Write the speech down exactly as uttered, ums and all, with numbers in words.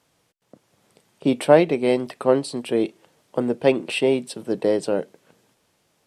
He tried again to concentrate on the pink shades of the desert.